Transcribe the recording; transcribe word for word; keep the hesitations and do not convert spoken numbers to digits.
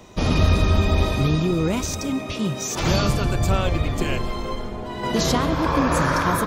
May you rest in peace. Now's not the time to be dead. The Shadow of Vincent has